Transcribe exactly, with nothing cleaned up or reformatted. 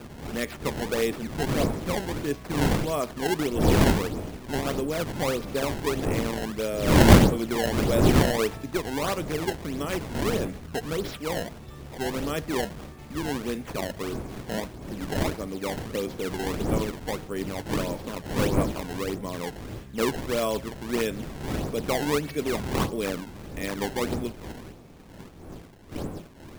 the next couple of days and pick up some of this two plus, maybe a little bit. We'll have the west coast, Delton, and uh, what we do on the west coast to get a lot of good, get some nice wind, but no swell. So we might do a little wind chopper on to you guys on the west coast over there. The bonus part for email swell. It's not blowing up on the wave model. No swell, just wind. But that wind's going to be a hot wind. And there's like a little...